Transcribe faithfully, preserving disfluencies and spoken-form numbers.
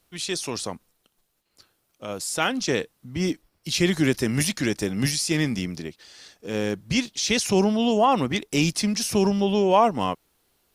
bir şey sorsam. Ee, sence bir içerik üreten, müzik üretenin, müzisyenin diyeyim direkt. Ee, bir şey sorumluluğu var mı? Bir eğitimci sorumluluğu var mı abi?